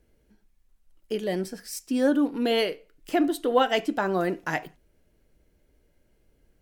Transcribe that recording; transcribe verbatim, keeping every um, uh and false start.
et eller andet, så stirrede du med kæmpe store, rigtig bange øjne. Ej,